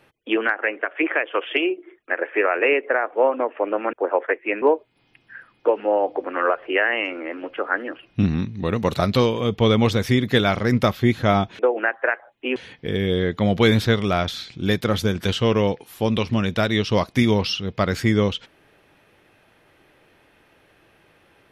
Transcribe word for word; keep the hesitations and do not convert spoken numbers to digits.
y una renta fija, eso sí, me refiero a letras, bonos, fondos, pues ofreciendo como como nos lo hacía en, en muchos años. Uh-huh. Bueno, por tanto, podemos decir que la renta fija, un atractivo, eh, como pueden ser las letras del Tesoro, fondos monetarios o activos parecidos,